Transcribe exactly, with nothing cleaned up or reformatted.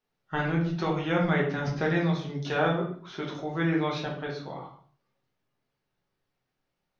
Un auditorium a été installé dans une cave où se trouvaient les anciens pressoirs.